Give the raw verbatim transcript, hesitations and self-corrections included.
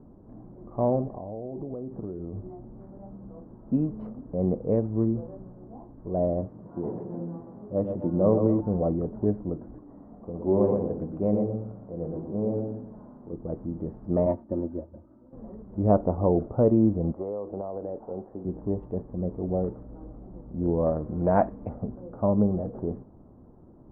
comb all the way through each and every last twist. There should be no reason why your twist looks congruent in the beginning and in the end. Looks like you just smashed them together. You have to hold putties and gels and all of that into your twist just to make it work. You are not combing that twist